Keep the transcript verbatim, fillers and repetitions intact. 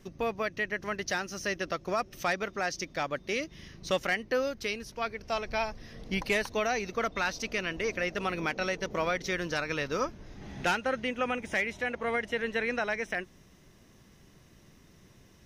తుప్పు పట్టేటటువంటి ఛాన్సెస్ అయితే తక్కువ, ఫైబర్ ప్లాస్టిక్ కాబట్టి. సో ఫ్రంట్ చైన్ స్పాకెట్ తాలూకా ఈ కేస్ కూడా ఇది కూడా ప్లాస్టికేనండి, ఇక్కడైతే మనకి మెటల్ అయితే ప్రొవైడ్ చేయడం జరగలేదు. దాని తర్వాత దీంట్లో మనకి సైడ్ స్టాండ్ ప్రొవైడ్ చేయడం జరిగింది. అలాగే